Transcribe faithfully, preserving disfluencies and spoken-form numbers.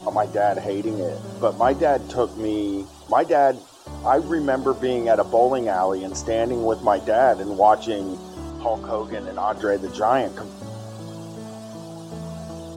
my dad hating it. But my dad took me, my dad, I remember being at a bowling alley and standing with my dad and watching Hulk Hogan and Andre the Giant